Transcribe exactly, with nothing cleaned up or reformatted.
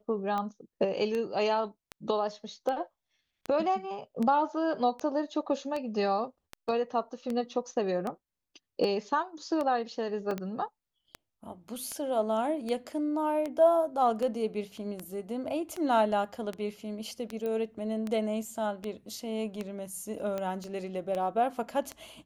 Grant e, eli ayağı dolaşmıştı. Böyle hani bazı noktaları çok hoşuma gidiyor. Böyle tatlı filmleri çok seviyorum. E, sen bu sıralar bir şeyler izledin mi? Ya bu sıralar yakınlarda Dalga diye bir film izledim. Eğitimle alakalı bir film. İşte bir öğretmenin deneysel bir şeye girmesi öğrencileriyle beraber. Fakat